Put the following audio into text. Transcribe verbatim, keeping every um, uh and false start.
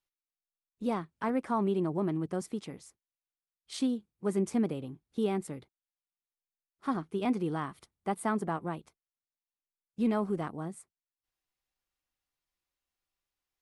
Yeah, I recall meeting a woman with those features. She was intimidating, he answered. Haha, the entity laughed. That sounds about right. You know who that was?